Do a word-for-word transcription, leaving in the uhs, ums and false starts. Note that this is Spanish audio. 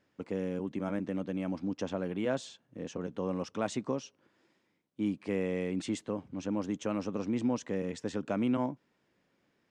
porque últimamente no teníamos muchas alegrías, eh, sobre todo en los clásicos, y que, insisto, nos hemos dicho a nosotros mismos que este es el camino,